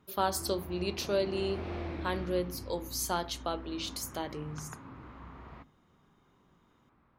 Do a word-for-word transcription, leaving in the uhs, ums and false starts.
first of literally hundreds of such published studies.